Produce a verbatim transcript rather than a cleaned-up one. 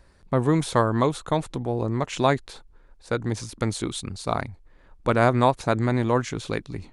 "My rooms are most comfortable and much liked," said Missus Bensusan, sighing, "but I have not had many lodgers lately."